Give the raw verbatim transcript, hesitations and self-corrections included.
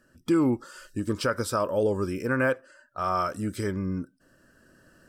do, you can check us out all over the internet. Uh, you can